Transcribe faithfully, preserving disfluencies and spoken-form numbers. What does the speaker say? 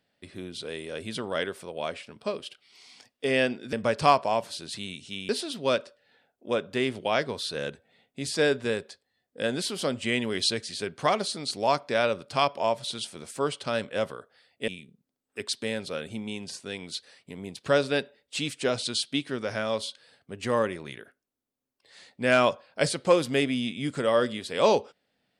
who's a uh, he's a writer for the Washington Post, and then by top offices, he he. This is what what Dave Weigel said. He said that, and this was on January sixth. He said Protestants locked out of the top offices for the first time ever. And he expands on it. He means things. He means president, chief justice, speaker of the House, majority leader. Now, I suppose maybe you could argue, say, oh,